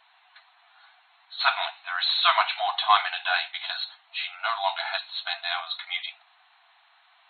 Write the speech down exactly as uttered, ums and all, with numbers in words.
Suddenly, there is so much more time in a day because she no longer has to spend hours commuting.